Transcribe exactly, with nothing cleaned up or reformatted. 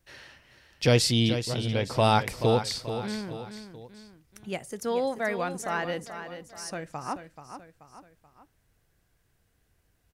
Josie, Josie Rosenberg Clark, Clark, thoughts? thoughts? Mm. thoughts? Mm. Yes, it's all yes, very it's one-sided, one-sided so far. So far. So far.